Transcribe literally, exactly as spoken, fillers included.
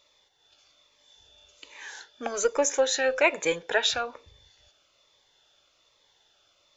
музыку слушаю, как день прошел.